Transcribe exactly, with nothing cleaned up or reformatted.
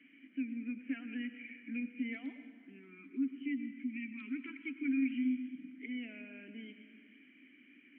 Vous observez l'océan. Euh, au sud, vous pouvez voir le parc écologie et euh, les